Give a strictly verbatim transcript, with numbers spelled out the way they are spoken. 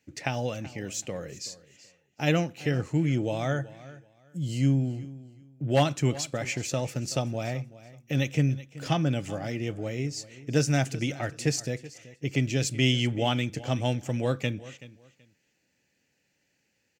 tell and hear stories. I don't care who you are, you want to express yourself in some way, and it can come in a variety of ways. It doesn't have to be artistic. It can just be you wanting to come home from work and